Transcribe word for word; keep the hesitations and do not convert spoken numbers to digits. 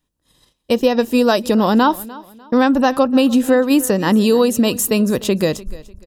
If you ever feel like you're not enough, remember that God made you for a reason and He always makes things which are good.